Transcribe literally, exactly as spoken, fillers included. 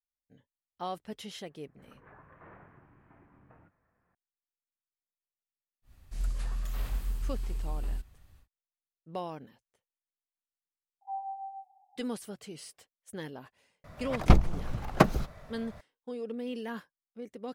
of Patricia Gibney. sjuttiotalet. Barnet. Du måste vara tyst, snälla. Gråt inte igen. Men hon gjorde mig illa. Jag vill tillbaka